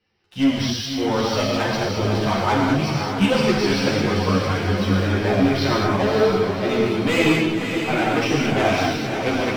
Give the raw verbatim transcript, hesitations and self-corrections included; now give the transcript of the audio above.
use for some access to this talk. I mean, he doesn't exist anymore for a time. And that makes sound old, and he was made, and I wish him the best.